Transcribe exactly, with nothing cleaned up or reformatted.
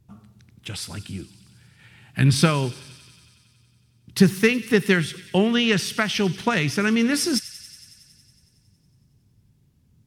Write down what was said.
just like you. And so to think that there's only a special place, and I mean, this is